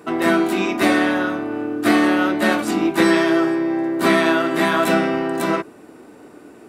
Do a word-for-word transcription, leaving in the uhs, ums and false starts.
Down, key down, down, down, C down, down, down, down.